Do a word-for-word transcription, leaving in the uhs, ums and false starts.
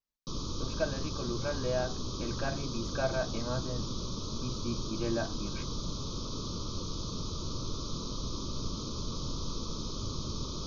Euskal Herriko lurraldeak elkarri bizkarra ematen bizi direla diozu.